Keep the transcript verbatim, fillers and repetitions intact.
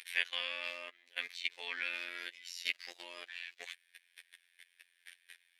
faire euh, un petit haul euh, ici pour, euh, pour